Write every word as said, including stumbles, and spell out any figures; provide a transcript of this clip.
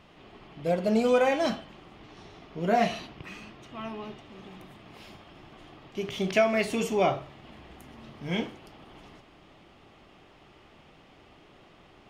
दर्द नहीं हो रहा है ना? हो रहा है थोड़ा बहुत हो रहा है कि खींचाव महसूस हुआ? हम्म